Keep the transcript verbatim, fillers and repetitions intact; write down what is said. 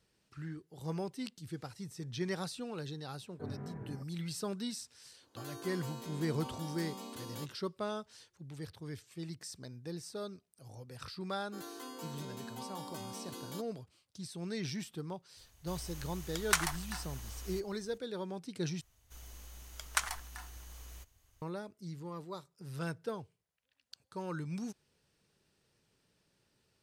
plus romantique, qui fait partie de cette génération, la génération qu'on a dite de mille huit cent dix, dans laquelle vous pouvez retrouver Frédéric Chopin, vous pouvez retrouver Félix Mendelssohn, Robert Schumann, et vous en avez comme ça encore un certain nombre qui sont nés justement dans cette grande période de dix-huit cent dix. Et on les appelle les romantiques à juste... Là, ils vont avoir vingt ans quand le mouvement